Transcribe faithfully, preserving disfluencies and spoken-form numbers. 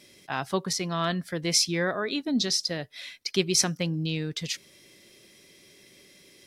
uh, focusing on for this year, or even just to, to give you something new to try